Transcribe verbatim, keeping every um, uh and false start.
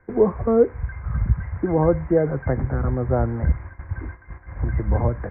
बहुत बहुत ज़्यादा तकता रमज़ान में, मुझे बहुत